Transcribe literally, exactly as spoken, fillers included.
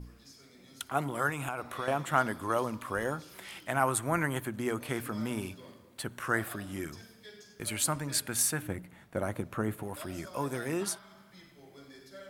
I'm learning how to pray. I'm trying to grow in prayer. And I was wondering if it'd be okay for me to pray for you. Is there something specific that I could pray for for you? Oh, there is?